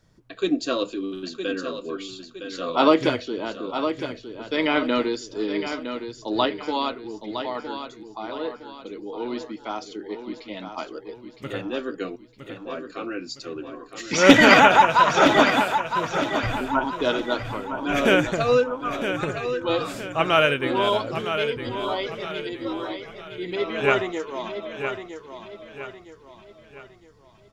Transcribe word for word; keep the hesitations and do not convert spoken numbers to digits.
I couldn't tell if it was better or worse. So I like to actually add. I like to actually. The thing I've noticed is a light quad will be harder to pilot, but it will always be faster if you can pilot it. Okay. Yeah, never go quad. Conrad is totally wrong. I'm not editing that. I'm not editing that. He may be writing it wrong. He may be writing it wrong.